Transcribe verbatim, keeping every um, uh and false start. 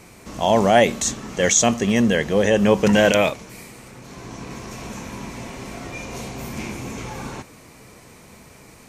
All right, there's something in there. Go ahead and open that up.